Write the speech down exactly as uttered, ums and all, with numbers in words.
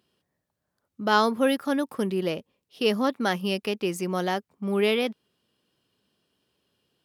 বাওঁ ভৰিখনো খুন্দিলে শেহত মাহীয়েকে তেজীমলাক মূৰেৰে